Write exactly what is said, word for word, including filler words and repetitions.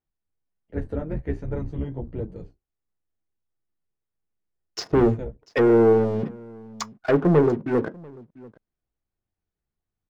Restaurantes que se entran solo incompletos. Sí, O sea, eh, hay como lo- loca-